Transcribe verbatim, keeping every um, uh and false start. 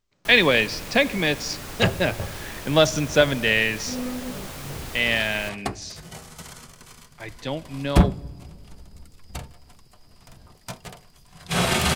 Anyways, ten commits in less than seven days. And I don't know.